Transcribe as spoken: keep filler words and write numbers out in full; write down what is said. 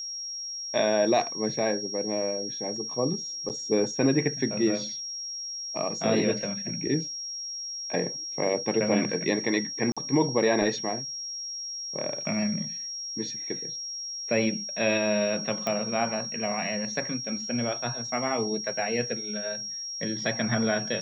آه لا مش عايز، انا مش عايز خالص، بس السنه دي كانت في بتهزر. الجيش. اه السنه دي ايوه كانت تمام في فهمت. الجيش. ايوه فاضطريت تمام أن- يعني فهمت. كان كان كنت مجبر يعني اعيش معاه. تمام ماشي. فمشيت كده. طيب آه طب خلاص، لا لا لو يعني السكن انت مستني بقى شهر سبعة وتداعيات ال- السكن، هل هت-